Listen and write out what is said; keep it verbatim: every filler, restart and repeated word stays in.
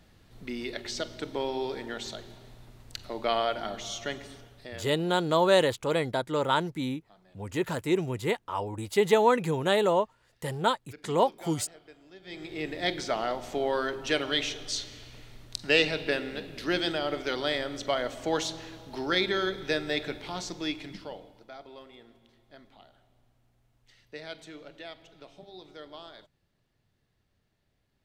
be acceptable in your sight. O God, our strength and जेन्ना नव्या रेस्टॉरंटांतलो रांदपी म्हजेखातीर म्हजें आवडीचें जेवण घेवन आयलो तेन्ना इतलो खूश. Living in exile for generations. They had been driven out of their lands by a force greater than they could possibly control, the Babylonian Empire. They had to adapt the whole of their lives.